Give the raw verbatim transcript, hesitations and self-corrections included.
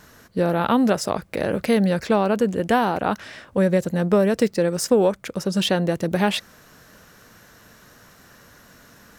göra andra saker. Okej, okay, men jag klarade det där. Och jag vet att när jag började tyckte jag det var svårt. Och sen så kände jag att jag behärskade